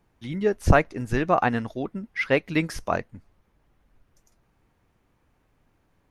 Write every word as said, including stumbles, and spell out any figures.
Die Linie zeigt in Silber einen roten Schräglinksbalken.